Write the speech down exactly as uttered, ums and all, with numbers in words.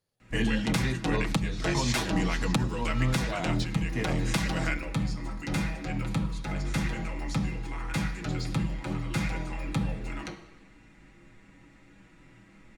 El libreto conduct me like a mirror that become without your nigga. Never had no peace in my week in the first place. Even though I'm still blind, I can just feel my life gone wrong when I'm